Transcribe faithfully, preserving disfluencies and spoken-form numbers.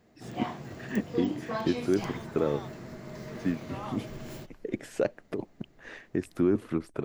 Y estuve frustrado. Sí, sí, exacto. Estuve frustrado.